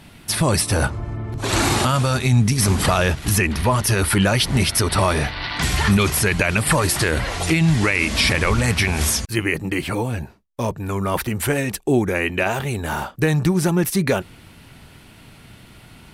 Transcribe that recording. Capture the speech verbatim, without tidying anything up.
Fäuste. Aber in diesem Fall sind Worte vielleicht nicht so toll. Nutze deine Fäuste in Raid Shadow Legends. Sie werden dich holen. Ob nun auf dem Feld oder in der Arena. Denn du sammelst die ganzen...